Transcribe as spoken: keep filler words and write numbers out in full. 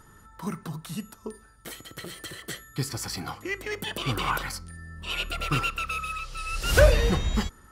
Por poquito. ¿Qué estás haciendo? No lo hagas. No.